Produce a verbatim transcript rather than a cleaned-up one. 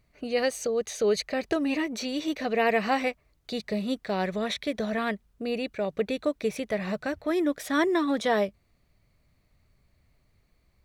यह सोच सोचकर तो मेरा जी ही घबरा रहा है कि कहीं कार वॉश के दौरान मेरी प्रॉपर्टी को किसी तरह का कोई नुकसान न हो जाए।